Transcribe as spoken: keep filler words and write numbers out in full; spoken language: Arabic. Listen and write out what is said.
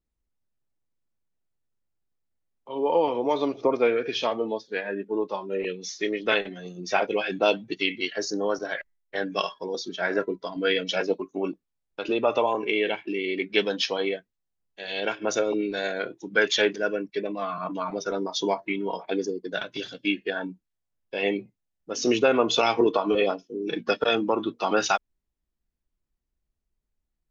هو اه هو معظم الفطار زي بقية الشعب المصري عادي، فول وطعمية، بس مش دايما يعني. ساعات الواحد بقى بت- بيحس إن هو زهقان بقى خلاص، مش عايز آكل طعمية، مش عايز آكل فول. فتلاقيه بقى طبعا إيه، راح ل- للجبن شوية. آه، راح مثلا آه، كوباية شاي بلبن كده، مع مع مثلا مع صباع فينو أو حاجة زي كده، أكل خفيف يعني. فاهم؟ بس مش دايما بصراحة فول وطعمية يعني. أنت فاهم برضو الطعمية ساعات.